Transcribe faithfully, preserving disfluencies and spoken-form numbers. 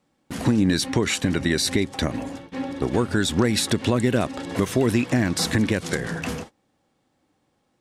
Queen is pushed into the escape tunnel. The workers race to plug it up before the ants can get there.